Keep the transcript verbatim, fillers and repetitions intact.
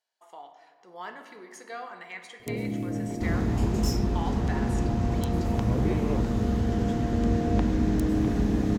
The one a few weeks ago on the hamster cage was hysterical. All the best.